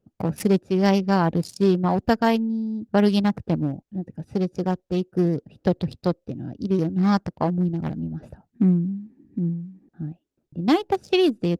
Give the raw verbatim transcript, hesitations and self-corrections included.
こう、すれ違いがあるし、まあ、お互いに悪気なくても、なんていうか、すれ違っていく人と人っていうのはいるよなとか思いながら見ました。うん。うん。はい。で、ナイタシリーズで言っ